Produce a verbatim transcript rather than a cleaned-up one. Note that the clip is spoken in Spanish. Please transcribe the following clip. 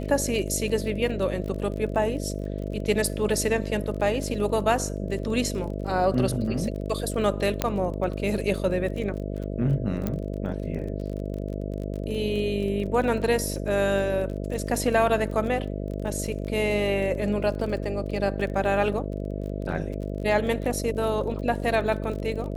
Si sigues viviendo en tu propio país y tienes tu residencia en tu país y luego vas de turismo a otros uh-huh. países, coges un hotel como cualquier hijo de vecino. Uh-huh. Así es. Y bueno, Andrés, uh, es casi la hora de comer, así que en un rato me tengo que ir a preparar algo. Dale. Realmente ha sido un placer hablar contigo